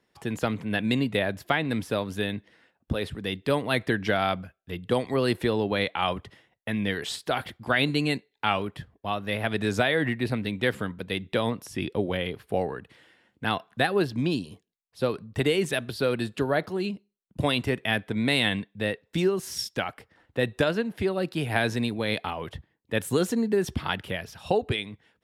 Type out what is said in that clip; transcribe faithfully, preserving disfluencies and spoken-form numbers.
often something that many dads find themselves in, a place where they don't like their job, they don't really feel a way out, and they're stuck grinding it out while they have a desire to do something different, but they don't see a way forward. Now, that was me. So today's episode is directly pointed at the man that feels stuck, that doesn't feel like he has any way out, that's listening to this podcast, hoping